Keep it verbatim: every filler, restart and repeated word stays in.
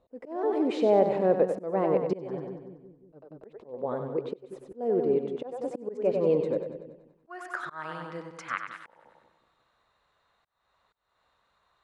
The girl who shared Herbert's meringue at dinner, a brittle one which exploded just as he was getting into it, was kind and tactful.